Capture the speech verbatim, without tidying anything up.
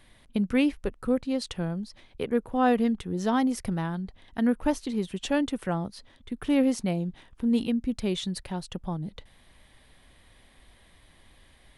In brief but courteous terms, it required him to resign his command, and requested his return to France to clear his name from the imputations cast upon it.